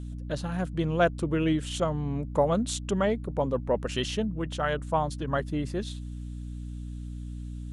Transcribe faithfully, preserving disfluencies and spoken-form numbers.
as I have been led to believe some comments to make upon the proposition which I advanced in my thesis.